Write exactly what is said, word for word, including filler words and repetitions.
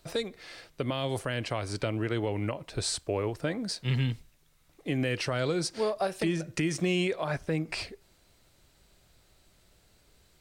I think the Marvel franchise has done really well not to spoil things mm-hmm. in their trailers. Well, I think Dis- Disney, I think,